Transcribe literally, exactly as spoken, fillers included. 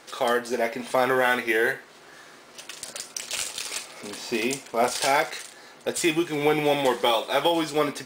cards that I can find around here. Let me see. Last pack. Let's see if we can win one more belt. I've always wanted to